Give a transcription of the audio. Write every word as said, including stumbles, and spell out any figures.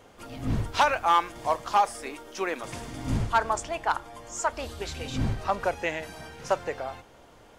हर आम और खास से जुड़े मसले, हर मसले का सटीक विश्लेषण हम करते हैं सत्य का